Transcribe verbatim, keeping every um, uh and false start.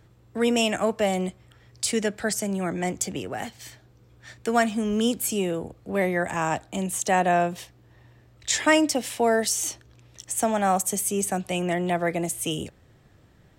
remain open to the person you are meant to be with, the one who meets you where you're at, instead of trying to force someone else to see something they're never going to see.